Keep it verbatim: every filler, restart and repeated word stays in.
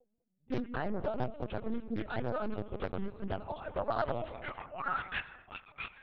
den einen oder anderen Protagonisten, die eine oder andere Protagonistin dann auch einfach mal